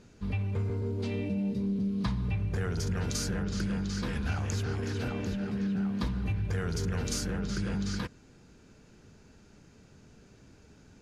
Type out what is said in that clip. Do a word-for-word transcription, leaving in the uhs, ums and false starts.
There is no therapy in house music. There is no therapy.